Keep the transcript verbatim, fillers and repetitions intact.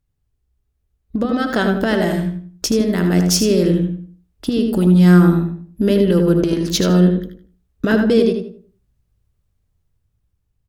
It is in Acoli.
Boma Kampala tye namba acel ki i kunyango me lobo del col ma bedi